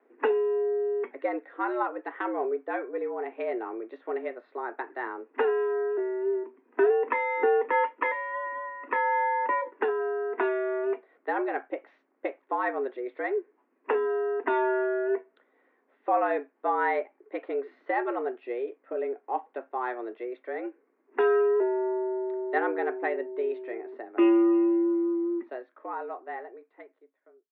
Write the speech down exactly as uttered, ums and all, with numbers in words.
Again, kind of like with the hammer on, we don't really want to hear none, we just want to hear the slide back down. Then I'm going to pick, pick five on the G string, followed by picking seven on the G, pulling off the five on the G string. Then I'm going to play the D string at seven. So there's quite a lot there. Let me take you from...